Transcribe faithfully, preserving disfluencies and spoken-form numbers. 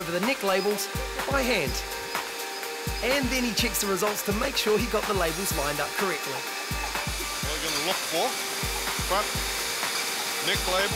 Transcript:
over the neck labels by hand. And then he checks the results to make sure he got the labels lined up correctly. What we're going to look for, front neck label.